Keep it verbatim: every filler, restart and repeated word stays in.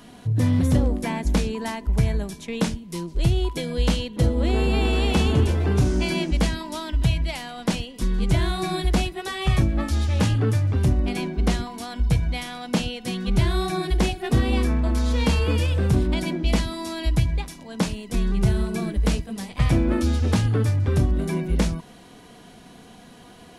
My soul flies free like a willow tree. Do we, do we, do we? And if you don't wanna be down with me, you don't wanna be from my apple tree. And if you don't wanna be down with me, then you don't wanna be from my apple tree. And if you don't wanna be down with me, then you don't wanna be from my apple tree.